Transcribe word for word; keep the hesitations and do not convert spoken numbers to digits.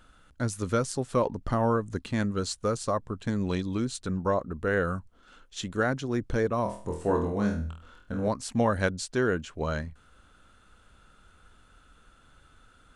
As the vessel felt the power of the canvas thus opportunely loosed and brought to bear, she gradually paid off before the wind, and once more had steerage way.